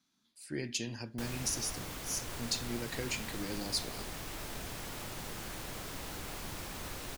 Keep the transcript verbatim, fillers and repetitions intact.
Friedgen had many assistants and continued their coaching careers elsewhere.